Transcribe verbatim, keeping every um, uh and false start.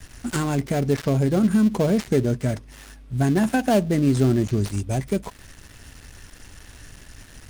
عملکرد شاهدان هم کاهش پیدا کرد و نه فقط به میزان جزئی بلکه